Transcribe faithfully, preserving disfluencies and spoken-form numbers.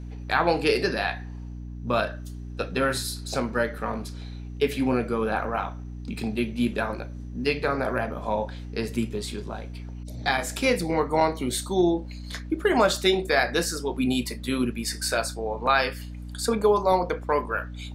I won't get into that, but th there's some breadcrumbs if you want to go that route. You can dig deep down, the, dig down that rabbit hole as deep as you'd like. As kids, when we're going through school, we pretty much think that this is what we need to do to be successful in life, so we go along with the program.